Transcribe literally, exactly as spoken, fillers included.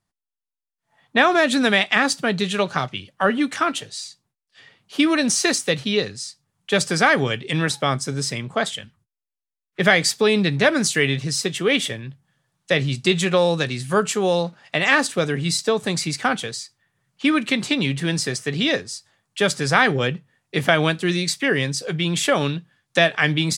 Now imagine that I asked my digital copy, "Are you conscious?" He would insist that he is, just as I would in response to the same question. If I explained and demonstrated his situation, that he's digital, that he's virtual, and asked whether he still thinks he's conscious, he would continue to insist that he is, just as I would if I went through the experience of being shown that I'm being